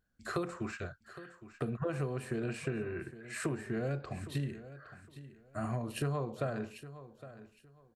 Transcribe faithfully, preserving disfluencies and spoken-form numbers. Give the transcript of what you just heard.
科出身，本科时候学的是数学统计，然后之后在